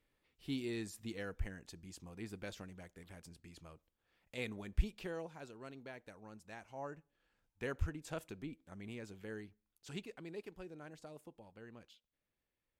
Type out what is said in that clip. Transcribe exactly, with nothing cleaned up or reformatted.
he is the heir apparent to beast mode. He's the best running back they've had since beast mode. And when Pete Carroll has a running back that runs that hard, they're pretty tough to beat. I mean, he has a very – so he can, I mean, they can play the Niner style of football very much.